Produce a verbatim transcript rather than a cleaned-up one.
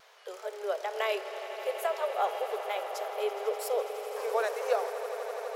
từ hơn nửa năm nay, khiến giao thông ở khu vực này trở nên lộn xộn. Gọi đèn tín hiệu.